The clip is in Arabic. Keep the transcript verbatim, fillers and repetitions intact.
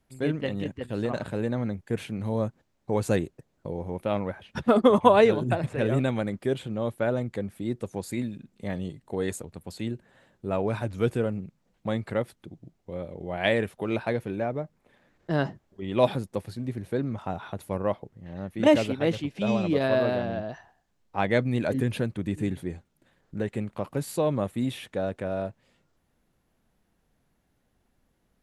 فيلم جدا يعني، جدا خلينا الصراحه. خلينا ما ننكرش ان هو هو سيء. هو هو فعلا وحش. هو لكن ايوه خل... فعلا سيء أوي. خلينا ما ننكرش ان هو فعلا كان فيه تفاصيل يعني كويسة، وتفاصيل لو واحد فيتران ماينكرافت و... وعارف كل حاجة في اللعبة اه ويلاحظ التفاصيل دي في الفيلم ه... هتفرحه. يعني انا في كذا ماشي حاجة ماشي شفتها وانا في بتفرج يعني آه... عجبني ال... الاتنشن تو ديتيل فيها. لكن كقصة ما فيش ك... ك